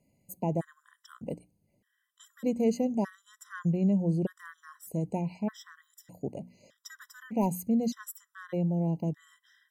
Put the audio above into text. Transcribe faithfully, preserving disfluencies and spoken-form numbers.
بدنمون انجام بدیم. این مدیتیشن برای تمرین حضور در لحظه در هر شرایطی خوبه. چه به طور رسمی نشستید برای مراقبه